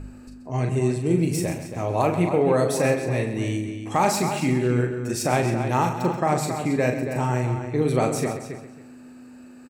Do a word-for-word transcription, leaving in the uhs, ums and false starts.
on his movie set. Now, a lot of people were upset when the prosecutor decided not to prosecute at the time. I think it was about six.